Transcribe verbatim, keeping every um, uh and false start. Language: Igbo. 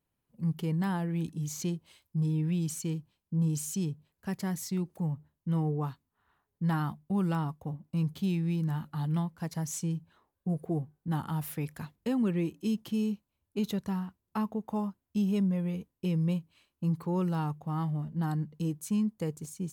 nke narị ise na iri ise na isii kachasị ukwuu n'ụwa na ụlọ akụ nke iri na anọ kachasị ukwuu n'Afrịka. Enwere ike ịchọta akụkọ ihe mere eme nke ụlọ akụ ahụ na eighteen thirty-six